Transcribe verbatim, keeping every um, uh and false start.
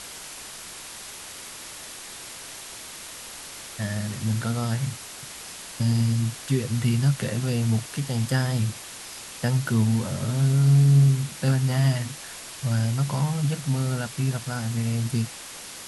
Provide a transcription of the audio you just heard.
À, để mình coi coi. À, chuyện thì nó kể về một cái chàng trai chăn cừu ở Tây Ban Nha, và nó có giấc mơ lặp đi lặp lại về việc